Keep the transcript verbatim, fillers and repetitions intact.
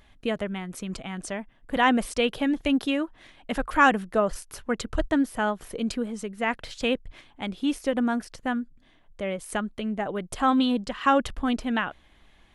the other man seemed to answer. "Could I mistake him, think you? If a crowd of ghosts were to put themselves into his exact shape, and he stood amongst them, there is something that would tell me how to point him out."